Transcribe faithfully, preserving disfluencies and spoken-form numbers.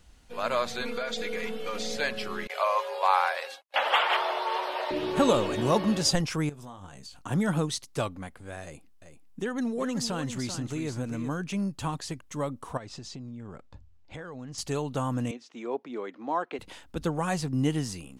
Let us investigate the Century of Lies. Hello, and welcome to Century of Lies. I'm your host, Doug McVeigh. There have been warning signs recently of an emerging toxic drug crisis in Europe. Heroin still dominates the opioid market, but the rise of nitazene,